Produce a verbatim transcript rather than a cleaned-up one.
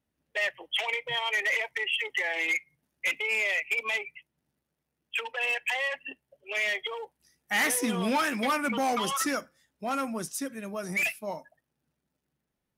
that's from twenty down in the F S U game, and then he makes two bad passes when you actually you know, one one of the ball was tipped. One of them was tipped and it wasn't his fault.